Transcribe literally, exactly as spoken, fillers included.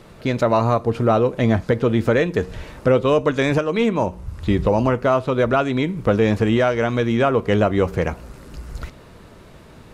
quien trabaja por su lado en aspectos diferentes, pero todo pertenece a lo mismo. Si tomamos el caso de Vladimir, pertenecería a gran medida a lo que es la biosfera.